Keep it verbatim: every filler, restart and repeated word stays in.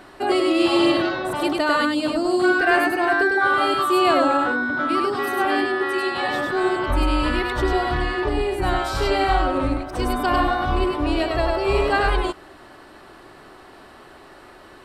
Дверь, скитанье блуд, разврату мое тело, ведут свою тележку деревьев черных и замшелых, в тисках их меток и коней.